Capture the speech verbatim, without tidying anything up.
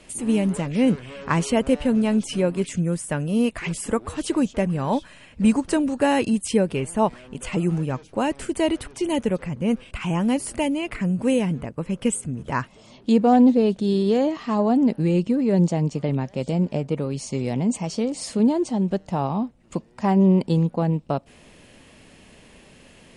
스 위원장은 아시아 태평양 지역의 중요성이 갈수록 커지고 있다며 미국 정부가 이 지역에서 자유무역과 투자를 촉진하도록 하는 다양한 수단을 강구해야 한다고 밝혔습니다. 이번 회기에 하원 외교위원장직을 맡게 된 에드 로이스 의원은 사실 수년 전부터 북한 인권법